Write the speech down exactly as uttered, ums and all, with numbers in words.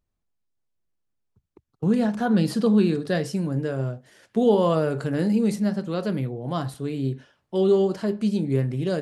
不会呀，他每次都会有在新闻的。不过可能因为现在他主要在美国嘛，所以欧洲它毕竟远离了